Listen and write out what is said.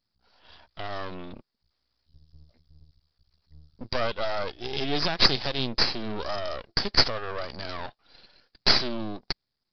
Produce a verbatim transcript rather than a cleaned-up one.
Um, but uh, it is actually heading to uh, Kickstarter right now to